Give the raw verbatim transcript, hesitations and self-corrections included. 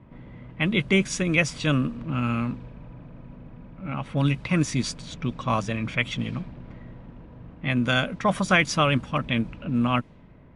and it takes ingestion uh, of only ten cysts to cause an infection, you know. And the trophocytes are important not